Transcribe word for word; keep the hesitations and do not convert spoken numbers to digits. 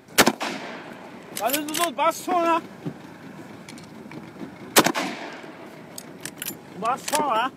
Was ist los? Was schon? Was schon?